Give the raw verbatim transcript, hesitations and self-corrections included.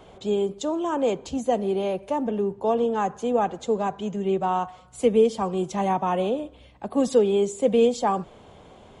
ပြင်ကျွန်းလှနဲ့ထိစပ်နေတဲ့ကန့်ဘလူကောလင်းကကျေးရွာတချို့ကပြည်သူတွေပါစစ်ဘေးရှောင်နေကြရပါတယ်။အခုဆိုရင်စစ်ဘေးရှောင်